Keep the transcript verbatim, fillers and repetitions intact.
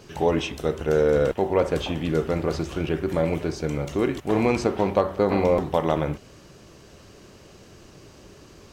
și către populația civilă pentru a se strânge cât mai multe semnături, urmând să contactăm Parlamentul.